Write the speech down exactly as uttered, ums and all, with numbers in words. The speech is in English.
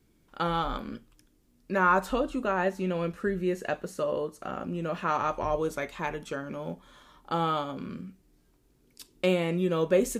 Um, now I told you guys, you know, in previous episodes, um, you know, how I've always like had a journal. Um, and, you know, basically